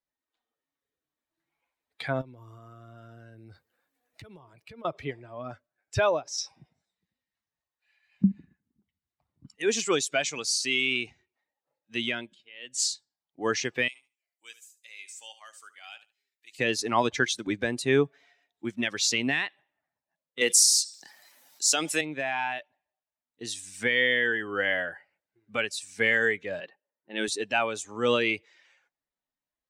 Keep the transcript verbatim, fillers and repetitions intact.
Come on. Come on. Come up here, Noah. Tell us. It was just really special to see the young kids worshiping with a full heart for God, because in all the churches that we've been to, we've never seen that. It's something that is very rare, but it's very good. And it was that was really